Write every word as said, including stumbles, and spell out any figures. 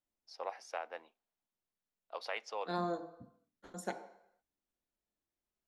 صلاح السعدني او سعيد صالح. اه. صح.